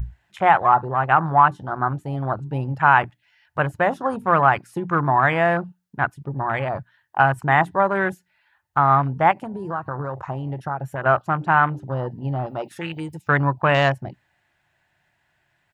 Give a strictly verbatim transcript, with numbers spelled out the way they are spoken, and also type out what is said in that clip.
chat lobby. Like, I'm watching them. I'm seeing what's being typed. But especially for, like, Super Mario, not Super Mario, uh, Smash Brothers, um, that can be, like, a real pain to try to set up sometimes with, you know, make sure you do the friend request, make